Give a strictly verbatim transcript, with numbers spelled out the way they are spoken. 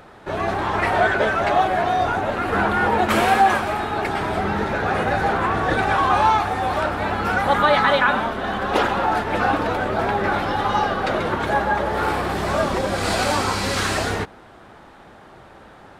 طيح عليه يا عم.